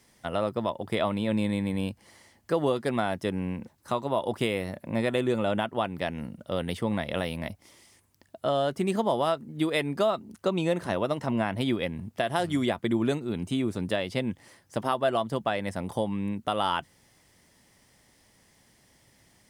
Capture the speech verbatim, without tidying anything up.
แล้วเราก็บอกโอเคเอานี้เอานี้นี่นี่ก็เวิร์กกันมาจนเขาก็บอกโอเคงั้นก็ได้เรื่องแล้วนัดวันกันเออในช่วงไหนอะไรยังไงเอ่อทีนี้เขาบอกว่า ยู เอ็น ก็ก็มีเงื่อนไขว่าต้องทำงานให้ ยู เอ็น แต่ถ้ายูอยากไปดูเรื่องอื่นที่ยูสนใจเช่นสภาพแวดล้อมทั่วไปในสังคมตลาด